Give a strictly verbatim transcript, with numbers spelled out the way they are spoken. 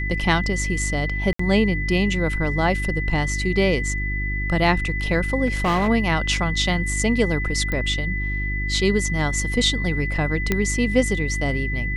The Countess, he said, had lain in danger of her life for the past two days, but after carefully following out Tronchin's singular prescription, she was now sufficiently recovered to receive visitors that evening.